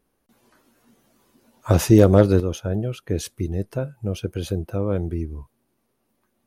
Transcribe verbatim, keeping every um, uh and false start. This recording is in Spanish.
Hacía más de dos años que Spinetta no se presentaba en vivo.